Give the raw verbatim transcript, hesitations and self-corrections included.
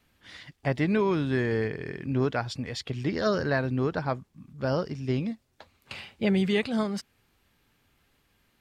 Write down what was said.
Er det noget, øh, noget, der har sådan eskaleret, eller er det noget, der har været i længe? Jamen i virkeligheden